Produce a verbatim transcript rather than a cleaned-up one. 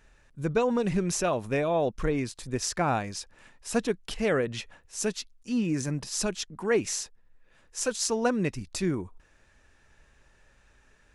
The bellman himself they all praised to the skies. Such a carriage, such ease and such grace! Such solemnity, too!